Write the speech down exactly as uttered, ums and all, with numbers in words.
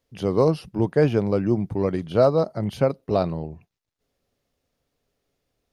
Els polaritzadors bloquegen la llum polaritzada en cert plànol.